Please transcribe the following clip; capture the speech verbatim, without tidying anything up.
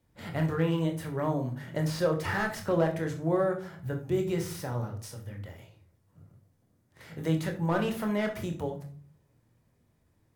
and bringing it to Rome. And so tax collectors were the biggest sellouts of their day. They took money from their people